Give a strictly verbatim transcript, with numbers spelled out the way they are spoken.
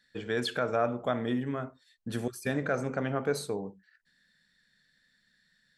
às vezes casado com a mesma, divorciando e casando com a mesma pessoa.